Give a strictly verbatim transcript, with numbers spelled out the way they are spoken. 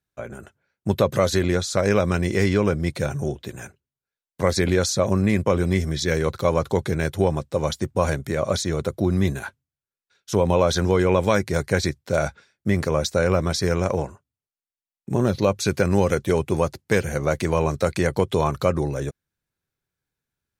mutta Brasiliassa elämäni ei ole mikään uutinen. Brasiliassa on niin paljon ihmisiä, jotka ovat kokeneet huomattavasti pahempia asioita kuin minä. Suomalaisen voi olla vaikea käsittää, minkälaista elämä siellä on. Monet lapset ja nuoret joutuvat perheväkivallan takia kotoaan kadulle.